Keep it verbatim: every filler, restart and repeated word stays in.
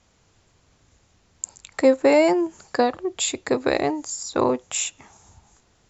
квн короче квн сочи